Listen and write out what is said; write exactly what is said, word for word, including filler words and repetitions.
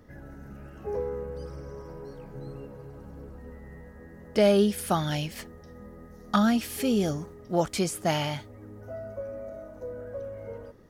Day five. I feel what is there.